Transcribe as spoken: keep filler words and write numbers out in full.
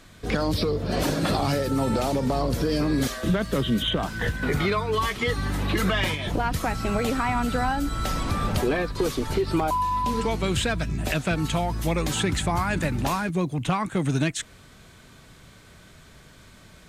Council, I had no doubt about them. That doesn't suck. If you don't like it, too bad. Last question. Were you high on drugs? Last question. Kiss my... twelve oh seven F M Talk one oh six point five and live local talk over the next...